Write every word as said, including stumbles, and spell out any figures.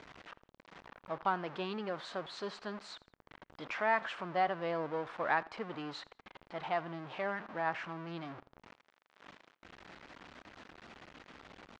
upon the gaining of subsistence detracts from that available for activities that have an inherent rational meaning.